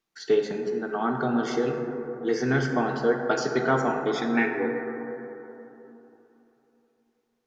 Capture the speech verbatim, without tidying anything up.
stations in the non-commercial, listener-sponsored Pacifica Foundation network.